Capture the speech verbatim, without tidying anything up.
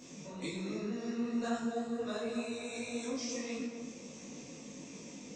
إنه من يشرك